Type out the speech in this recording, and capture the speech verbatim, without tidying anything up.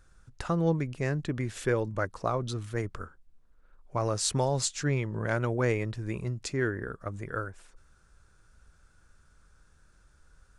The tunnel began to be filled by clouds of vapor, while a small stream ran away into the interior of the earth.